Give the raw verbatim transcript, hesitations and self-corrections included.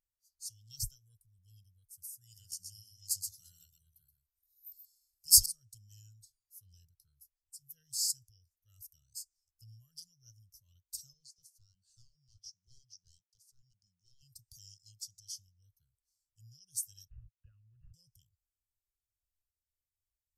So unless that worker were willing to work for free, there's no reason to hire that worker. This is our demand for labor curve. It's a very simple graph, guys. The marginal revenue product tells the firm how much wage rate the firm would be willing to pay each additional worker. And notice that it's downward sloping.